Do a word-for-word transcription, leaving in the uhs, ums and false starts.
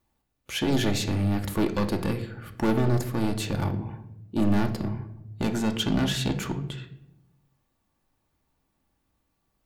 Przyjrzyj się, jak Twój oddech wpływa na Twoje ciało i na to, jak zaczynasz się czuć.